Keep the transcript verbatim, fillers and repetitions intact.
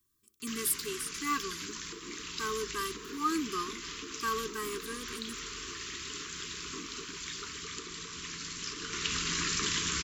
in this case traveling, followed by cuando, followed by a verb in the